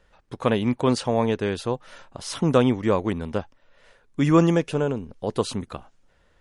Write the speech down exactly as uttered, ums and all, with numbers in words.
북한의 인권 상황에 대해서 상당히 우려하고 있는데 의원님의 견해는 어떻습니까?